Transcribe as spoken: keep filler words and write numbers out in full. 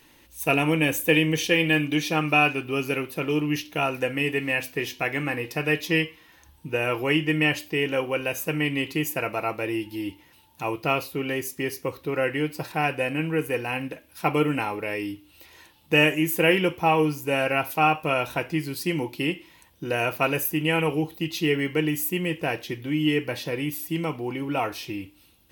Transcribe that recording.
سلامونه ستړي مشئ. نن دوشنبه د دوه زره څلرویشت کال د مې د میاشتې شپږمه نیټه ده چې د غوی د میاشتې له اوولسمې نیټې سره برابریږي او تاسو له اس بي اس پښتو رادیو څخه د نن ورځې لاند خبرونه اورئ. د اسرائیل پاوز د رفا په ختیځو سیمو کې له فلسطینیانو غوښتي چې یوې بلې سیمې ته چې دوی یې بشري سیمه بولي ولاړ شي.